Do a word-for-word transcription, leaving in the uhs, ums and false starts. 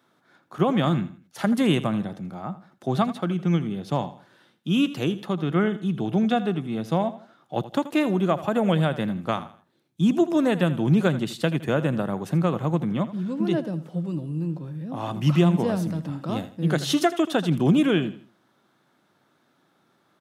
그러면 산재 예방이라든가 보상 처리 등을 위해서 이 데이터들을 이 노동자들을 위해서 어떻게 우리가 활용을 해야 되는가, 이 부분에 대한 논의가 이제 시작이 돼야 된다라고 생각을 하거든요. 이 부분에 근데, 대한 법은 없는 거예요? 아, 미비한 것 같습니다. 예. 그러니까 네. 시작조차 지금 논의를